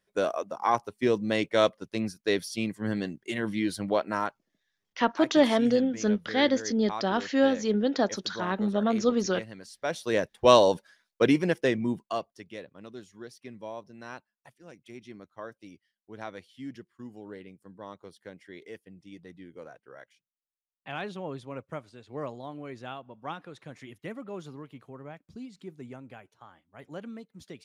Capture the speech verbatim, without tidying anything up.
the the off the field makeup, the things that they've seen from him in interviews and whatnot. Kaputte Hemden sind prädestiniert dafür, sie im Winter zu tragen, wenn man sowieso especially at twelve. But even if they move up to get him, I know there's risk involved in that. I feel like J J McCarthy would have a huge approval rating from Broncos country if indeed they do go that direction. And I just always want to preface this. We're a long ways out, but Broncos country, if Denver goes to the rookie quarterback, please give the young guy time, right? Let him make mistakes.